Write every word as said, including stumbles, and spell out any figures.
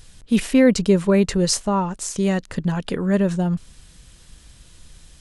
He feared to give way to his thoughts, yet could not get rid of them.